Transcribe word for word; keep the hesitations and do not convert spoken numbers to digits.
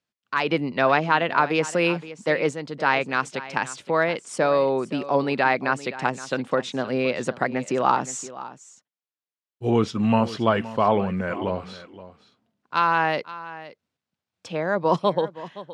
I didn't know I had it, obviously. There isn't a diagnostic test for it. So the only diagnostic test, unfortunately, is a pregnancy loss. What was the months like following that loss? Uh, terrible.